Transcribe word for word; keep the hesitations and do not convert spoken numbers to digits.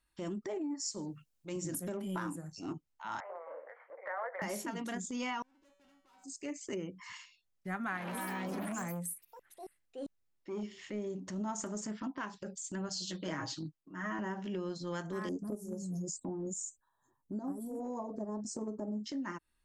que é um terço, Com benzido pelo pau. certeza. Ai, então, É essa chique. lembrancinha é algo que eu não posso esquecer. Jamais, Ai, jamais. perfeito. Nossa, você é fantástica com esse negócio de viagem. Maravilhoso. Ah, Adorei todas as imagina. sugestões. Não Aí, vou alterar absolutamente nada.